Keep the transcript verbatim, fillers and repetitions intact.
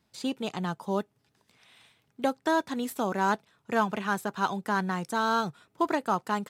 ชีพในอนาคตดรธนิษฐ์โสรัตน์รองประธานสภาองค์การนายจ้างผู้ประกอบการ